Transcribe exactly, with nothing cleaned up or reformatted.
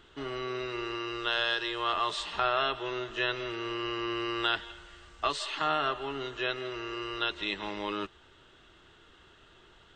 النار وأصحاب الجنة أصحاب الجنة هم